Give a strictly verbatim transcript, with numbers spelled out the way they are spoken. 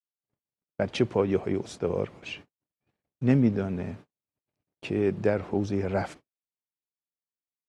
بر چه پایه های استوار باشه. نمیدانه که در حوزه رفع